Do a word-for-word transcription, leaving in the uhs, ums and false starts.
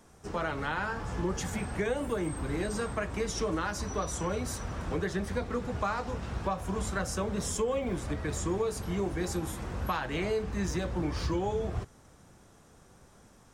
Paraná notificando a empresa para questionar situações onde a gente fica preocupado com a frustração de sonhos de pessoas que iam ver seus parentes, ia para um show.